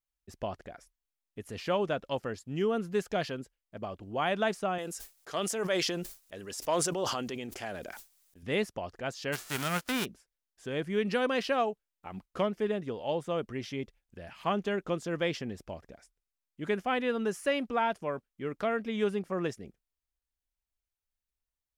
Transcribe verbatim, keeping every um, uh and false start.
this podcast. It's a show that offers nuanced discussions about wildlife science, conservation, and responsible hunting in Canada. This podcast shares similar themes, so if you enjoy my show, I'm confident you'll also appreciate the Hunter Conservationist podcast. You can find it on the same platform you're currently using for listening.